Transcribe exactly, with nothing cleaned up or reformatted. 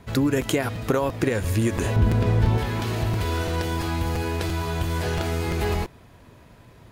que é a própria vida.